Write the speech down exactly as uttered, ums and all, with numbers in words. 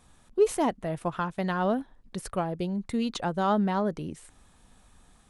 We sat there for half an hour, describing to each other our maladies.